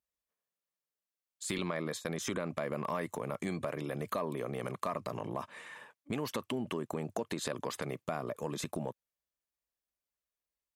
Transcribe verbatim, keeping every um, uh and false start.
Silmäillessäni sydänpäivän aikoina ympärilleni Kallioniemen kartanolla, minusta tuntui kuin kotiselkosteni päälle olisi kumottu.